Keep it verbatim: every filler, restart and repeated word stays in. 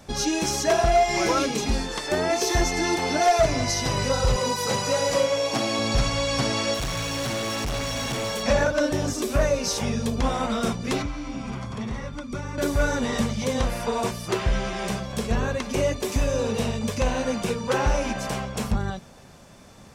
She say, what you say? It's just a place you go for days. Heaven is the place you wanna be, and everybody running here for free. Gotta get good and gotta get right.